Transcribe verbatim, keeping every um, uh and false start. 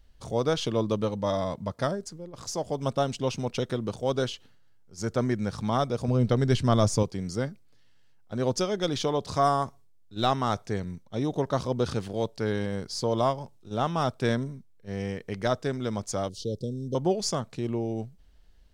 חודש, שלא לדבר בקיץ, ולחסוך עוד מאתיים שלוש מאות שקל בחודש, זה תמיד נחמד, איך אומרים, תמיד יש מה לעשות עם זה. אני רוצה רגע לשאול אותך, למה אתם, היו כל כך הרבה חברות אה, סולר, למה אתם אה, הגעתם למצב שאתם בבורסה, כאילו...